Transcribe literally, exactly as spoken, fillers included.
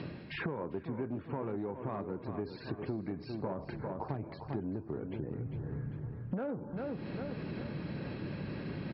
Sure that you didn't follow your father to this secluded spot quite deliberately? No, no, no.